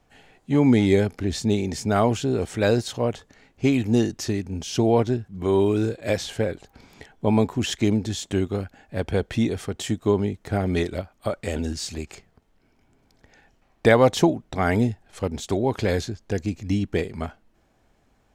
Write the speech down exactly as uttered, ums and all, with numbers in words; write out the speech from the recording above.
Jo mere blev sneen snavset og fladtrådt, helt ned til den sorte, våde asfalt, hvor man kunne skimte stykker af papir fra tyggegummi, karameller og andet slik. Der var to drenge fra den store klasse, der gik lige bag mig.